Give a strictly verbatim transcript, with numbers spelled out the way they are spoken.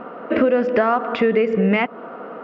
Put a stop to this mess.